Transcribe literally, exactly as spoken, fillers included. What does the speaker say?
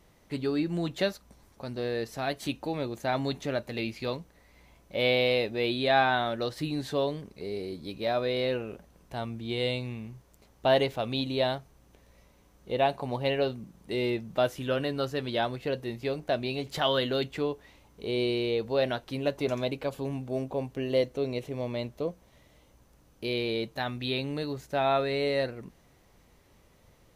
que yo vi muchas cuando estaba chico, me gustaba mucho la televisión. Eh, veía Los Simpson, eh, llegué a ver también Padre de Familia. Eran como géneros eh, vacilones, no sé, me llamaba mucho la atención. También El Chavo del Ocho. Eh, bueno, aquí en Latinoamérica fue un boom completo en ese momento. Eh, también me gustaba ver